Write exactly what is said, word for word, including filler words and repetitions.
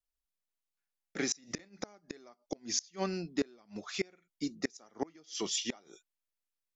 Presidenta de la Comisión de la Mujer y Desarrollo Social.